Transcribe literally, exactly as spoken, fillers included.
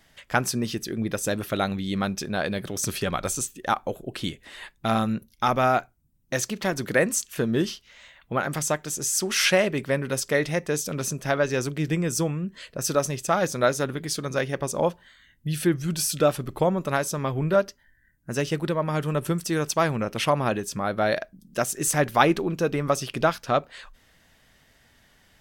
kannst du nicht jetzt irgendwie dasselbe verlangen wie jemand in einer, in einer großen Firma. Das ist ja auch okay. Ähm, aber es gibt halt so Grenzen für mich, wo man einfach sagt, das ist so schäbig, wenn du das Geld hättest und das sind teilweise ja so geringe Summen, dass du das nicht zahlst. Und da ist es halt wirklich so, dann sage ich, hey, pass auf, wie viel würdest du dafür bekommen? Und dann heißt es dann mal hundert. Dann sage ich, ja gut, aber mach halt hundertfünfzig oder zweihundert. Da schauen wir halt jetzt mal, weil das ist halt weit unter dem, was ich gedacht habe.